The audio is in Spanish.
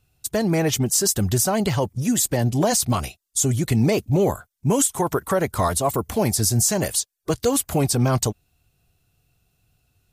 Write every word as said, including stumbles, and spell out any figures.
Spend management system designed to help you spend less money so you can make more. Most corporate credit cards offer points as incentives, but those points amount to